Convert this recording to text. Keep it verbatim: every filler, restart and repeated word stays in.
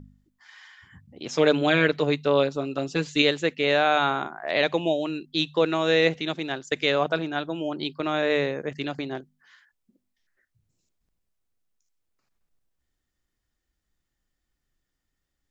y sobre muertos y todo eso. Entonces, sí, él se queda, era como un ícono de Destino Final, se quedó hasta el final como un ícono de Destino Final.